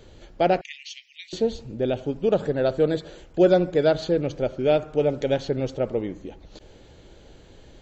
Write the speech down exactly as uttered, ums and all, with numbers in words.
para que los ingleses de las futuras generaciones puedan quedarse en nuestra ciudad, puedan quedarse en nuestra provincia.